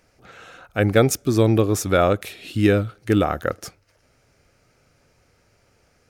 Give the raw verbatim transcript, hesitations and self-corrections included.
ein ganz besonderes Werk hier gelagert.